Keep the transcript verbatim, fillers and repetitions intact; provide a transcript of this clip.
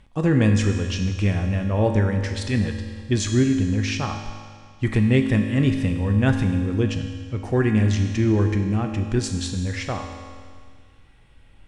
Other men's religion again, and all their interest in it, is rooted in their shop. You can make them anything or nothing in religion, according as you do or do not do business in their shop.